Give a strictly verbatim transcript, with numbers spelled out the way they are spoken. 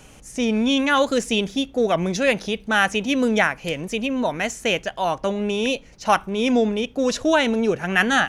ซีนงี่เง่าก็คือซีนที่กูกับมึงช่วยกันคิดมาซีนที่มึงอยากเห็นซีนที่มึงบอกแมสเสจจะออกตรงนี้ช็อตนี้มุมนี้กูช่วยมึงอยู่ทั้งนั้นน่ะ